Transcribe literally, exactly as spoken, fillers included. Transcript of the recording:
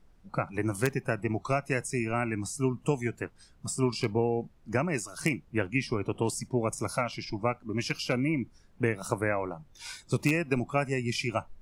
לנווט את הדמוקרטיה הצעירה למסלול טוב יותר, מסלול שבו גם האזרחים ירגישו את אותו סיפור הצלחה ששווק במשך שנים ברחבי העולם. זאת תהיה דמוקרטיה ישירה,